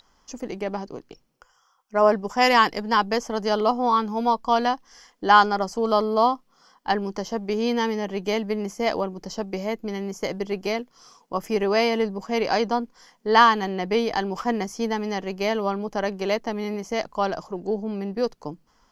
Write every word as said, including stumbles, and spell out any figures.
شوف الإجابة هتقول إيه. روى البخاري عن ابن عباس رضي الله عنهما قال: لعن رسول الله المتشبهين من الرجال بالنساء والمتشبهات من النساء بالرجال. وفي رواية للبخاري أيضا: لعن النبي المخنثين من الرجال والمترجلات من النساء، قال: اخرجوهم من بيوتكم.